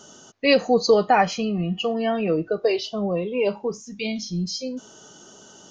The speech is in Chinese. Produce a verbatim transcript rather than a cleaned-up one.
猎户座大星云中央有一个被称为猎户四边形星。